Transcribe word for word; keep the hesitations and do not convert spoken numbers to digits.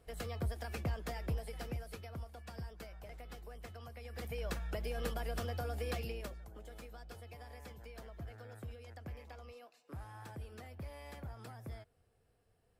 Te enseñan cosas traficantes, aquí no existe miedo, así que vamos todos para adelante. ¿Quieres que te cuente cómo es que yo crecí? Metido en un barrio donde todos los días hay lío. Muchos chivatos se quedan resentidos, no pueden con lo suyo y están pendientes a lo mío. Ma, dime qué vamos a hacer.